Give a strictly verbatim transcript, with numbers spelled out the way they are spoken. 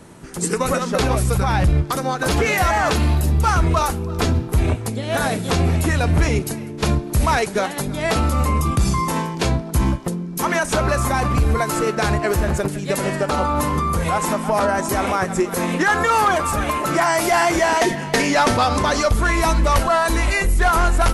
See what them just fight. I don't want them to yeah. Bamba. Yeah. Hey, Killer B. Micah. Yeah. I'm here to bless God people and save down inheritance and feed them and lift them up. That's the far as the Almighty. You knew it. Yeah, yeah, yeah. Me and Bamba, you're free and the world is yours.